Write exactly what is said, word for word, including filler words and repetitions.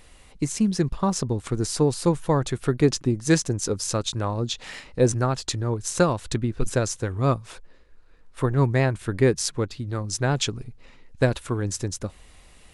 It seems impossible for the soul so far to forget the existence of such knowledge as not to know itself to be possessed thereof. For no man forgets what he knows naturally, that, for instance, the